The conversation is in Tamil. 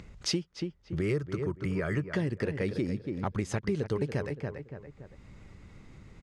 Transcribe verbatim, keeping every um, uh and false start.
சீ வேர்த்து கொட்டி அழுக்கா இருக்கிற கையை அப்படி சட்டையில துடைக்காத.